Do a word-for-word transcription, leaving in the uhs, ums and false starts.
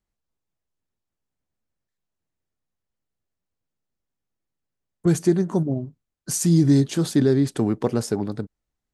Pues tienen como... Sí, de hecho sí la he visto, voy por la segunda temporada.